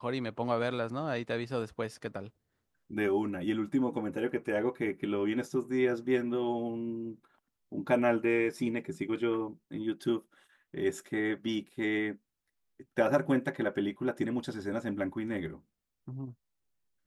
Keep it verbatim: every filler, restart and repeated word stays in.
mejor y me pongo a verlas, ¿no? Ahí te aviso después qué tal. De una. Y el último comentario que te hago, que, que lo vi en estos días viendo un, un canal de cine que sigo yo en YouTube, es que vi que te vas a dar cuenta que la película tiene muchas escenas en blanco y negro. Ujú.